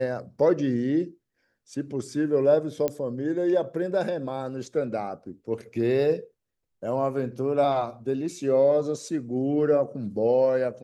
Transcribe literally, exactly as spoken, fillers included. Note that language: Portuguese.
Pode ir, se possível, leve sua família e aprenda a remar no stand-up, porque é uma aventura deliciosa, segura, com boia,